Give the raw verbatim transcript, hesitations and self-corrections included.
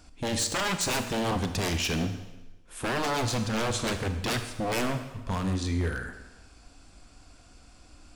He starts at the invitation, four lines of house like a death knell upon his ear.